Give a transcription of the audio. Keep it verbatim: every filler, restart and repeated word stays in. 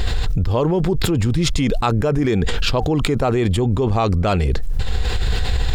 ধর্মপুত্র যুধিষ্ঠির আজ্ঞা দিলেন সকলকে তাদের যোগ্য ভাগ দানের।